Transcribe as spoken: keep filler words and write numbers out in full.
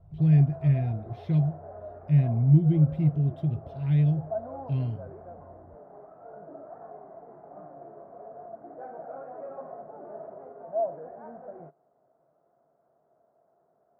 planned and shovel and moving people to the pile. Um,